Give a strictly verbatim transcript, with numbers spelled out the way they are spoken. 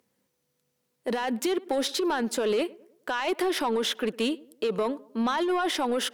রাজ্যের পশ্চিমাঞ্চলে কায়থা সংস্কৃতি এবং মালওয়া সংস্কৃতি